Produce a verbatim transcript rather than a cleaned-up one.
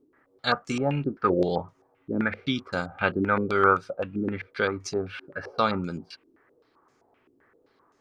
At the end of the war, Yamashita had a number of administrative assignments.